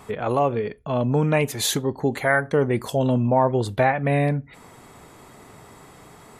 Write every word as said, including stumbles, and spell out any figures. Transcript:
I love it. Uh, Moon Knight's a super cool character. They call him Marvel's Batman.